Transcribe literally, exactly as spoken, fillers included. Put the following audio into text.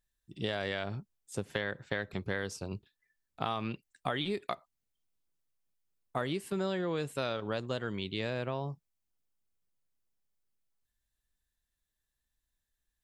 Yeah, yeah. It's a fair fair comparison. Um, are you are are you familiar with uh, Red Letter Media at all?